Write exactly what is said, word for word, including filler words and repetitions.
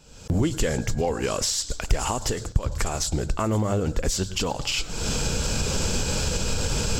Weekend Warriors, der Hardtech-Podcast mit Anomal und Acid George.